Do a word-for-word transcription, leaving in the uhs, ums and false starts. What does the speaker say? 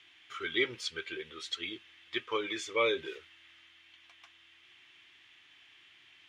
Für Lebensmittelindustrie Dippoldiswalde.